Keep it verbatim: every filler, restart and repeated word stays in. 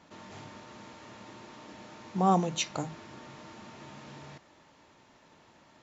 мамочка